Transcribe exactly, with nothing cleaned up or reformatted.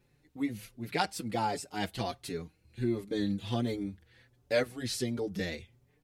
we've we've got some guys I've talked to who have been hunting every single day